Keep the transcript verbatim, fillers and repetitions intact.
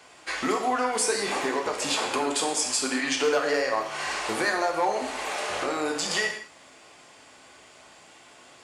Le boulot, ça y est, est reparti. Dans l'autre sens, il se dirige de l'arrière vers l'avant. Euh, Didier.